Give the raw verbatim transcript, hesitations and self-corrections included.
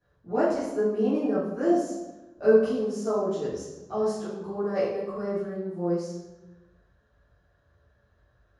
"What is the meaning of this, O king's soldiers?" asked Umgona in a quavering voice.